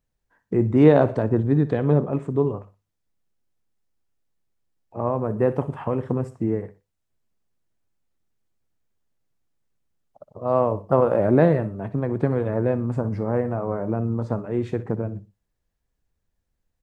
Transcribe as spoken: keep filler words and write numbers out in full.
الدقيقة بتاعت الفيديو تعملها بألف دولار. اه، ما الدقيقة تاخد حوالي خمس أيام. اه، بتاخد إعلان أكنك بتعمل إعلان مثلا جهينة، أو إعلان مثلا أي شركة تانية.